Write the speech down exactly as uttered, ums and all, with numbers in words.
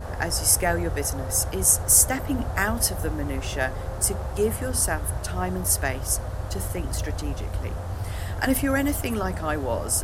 as you scale your business is stepping out of the minutiae to give yourself time and space to think strategically. And if you're anything like I was,